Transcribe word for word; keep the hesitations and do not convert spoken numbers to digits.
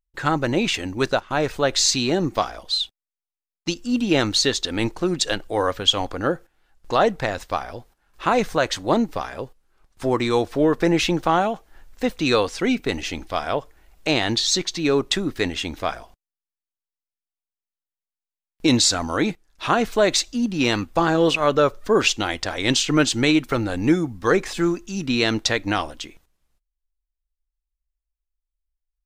combination with the HyFlex C M files. The E D M system includes an orifice opener, glide path file, HyFlex one file, forty oh four finishing file, fifty oh three finishing file, and sixty oh two finishing file. In summary, HyFlex E D M files are the first NiTi instruments made from the new breakthrough E D M technology.